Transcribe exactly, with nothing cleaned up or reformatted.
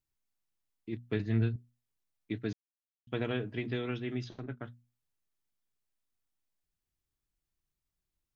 E depois ainda, e depois pagar a trinta euros de emissão da carta.